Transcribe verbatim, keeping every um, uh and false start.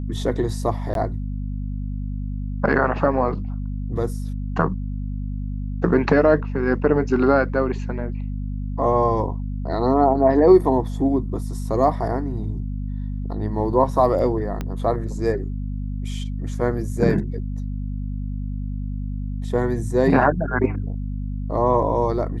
بالشكل الصح يعني. ايوه انا فاهم قصدي. بس طب طب انت ايه رايك في بيراميدز اللي ضاع الدوري السنه دي؟ اه يعني انا انا اهلاوي فمبسوط، بس الصراحه يعني يعني الموضوع صعب قوي، يعني أنا مش عارف ازاي. مش مش فاهم ازاي مم. بجد. مش فاهم دي ازاي. حاجه غريبه. اه اه لا، مش